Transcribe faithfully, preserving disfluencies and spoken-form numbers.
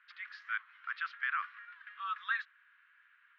Sticks that are just better. Uh, the latest